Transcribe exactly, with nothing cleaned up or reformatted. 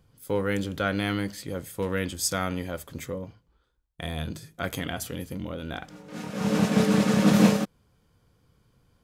full range of dynamics, you have full range of sound, you have control. And I can't ask for anything more than that.